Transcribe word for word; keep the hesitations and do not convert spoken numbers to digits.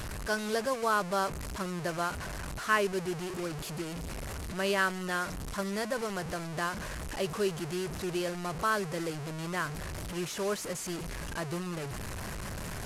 ꯀꯪꯂꯒ ꯋꯥꯕ ꯐꯪꯗꯕ ꯍꯥꯏꯕꯗꯨꯗꯤ ꯑꯣꯏꯈꯤꯗꯦ꯫ ꯃꯌꯥꯝꯅ ꯐꯪꯅꯗꯕ ꯃꯇꯝꯗ ꯑꯩꯈꯣꯏꯒꯤꯗꯤ ꯇꯨꯔꯦꯜ ꯃꯄꯥꯜꯗ ꯂꯩꯕꯅꯤꯅ ꯔꯤꯁꯣꯔꯁ ꯑꯁꯤ ꯑꯗꯨꯝ ꯂꯩ꯫